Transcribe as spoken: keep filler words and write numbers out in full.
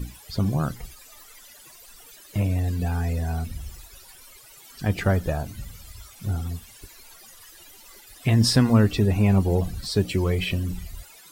some work. And I uh, I tried that. Uh, and similar to the Hannibal situation,